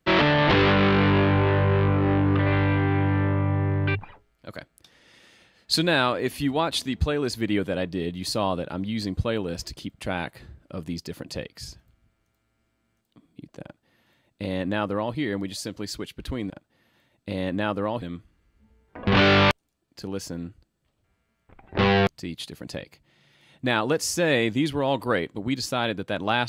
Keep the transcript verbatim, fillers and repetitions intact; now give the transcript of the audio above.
Okay. So now, if you watch the playlist video that I did, you saw that I'm using playlist to keep track of these different takes. Mute that. And now they're all here, and we just simply switch between them. And now they're all him to listen to each different take. Now, let's say these were all great, but we decided that that last